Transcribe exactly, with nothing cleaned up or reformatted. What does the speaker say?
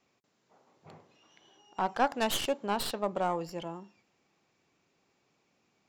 а как насчет нашего браузера